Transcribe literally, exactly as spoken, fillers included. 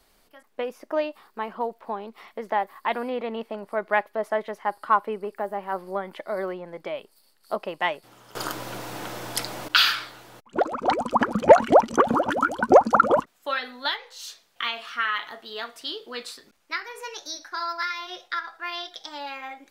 Basically, my whole point is that I don't need anything for breakfast. I just have coffee because I have lunch early in the day. Okay, bye. For lunch, I had a B L T, which now there's an E. coli outbreak, and